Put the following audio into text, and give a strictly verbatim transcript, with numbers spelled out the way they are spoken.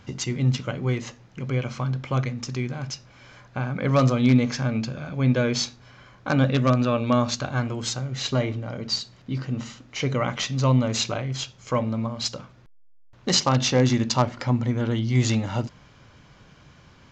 it to integrate with, you'll be able to find a plugin to do that. Um, it runs on Unix and uh, Windows, and it runs on master and also slave nodes. You can f trigger actions on those slaves from the master. This slide shows you the type of company that are using Huggable.